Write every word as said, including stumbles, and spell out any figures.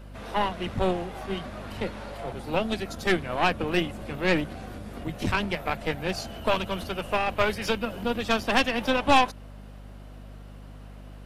partly ball free kick. So as long as it's two nil, I believe we can really we can get back in this. Corner comes to the far post. It's another chance to head it into the box.